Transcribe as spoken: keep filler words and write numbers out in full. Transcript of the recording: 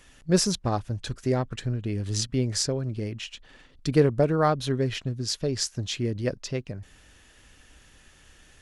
Missus Boffin took the opportunity of his being so engaged to get a better observation of his face than she had yet taken.